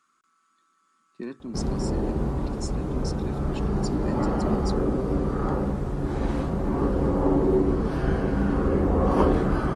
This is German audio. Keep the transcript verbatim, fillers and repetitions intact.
Die Rettungsgasse ermöglicht es Rettungskräften, schnell zum Einsatz umzukommen.